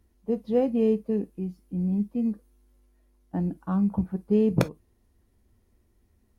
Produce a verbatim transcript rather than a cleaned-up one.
That radiator is emitting an uncomfortable